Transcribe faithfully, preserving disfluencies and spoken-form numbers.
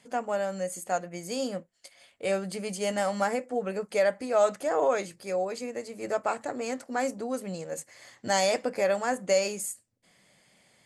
Tá morando nesse estado vizinho, eu dividia na uma república, o que era pior do que é hoje, porque hoje eu ainda divido apartamento com mais duas meninas. Na época eram umas dez.